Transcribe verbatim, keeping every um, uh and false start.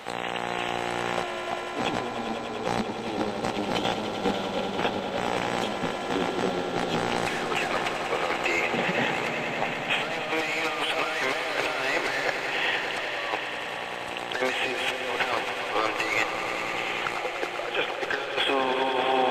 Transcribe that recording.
Let me see.